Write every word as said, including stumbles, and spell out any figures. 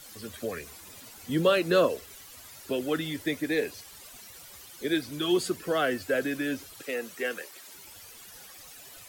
is it twenty? You might know, but what do you think it is? It is no surprise that it is pandemic.